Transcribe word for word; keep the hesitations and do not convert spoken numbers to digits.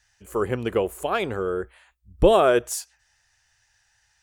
for him to go find her, but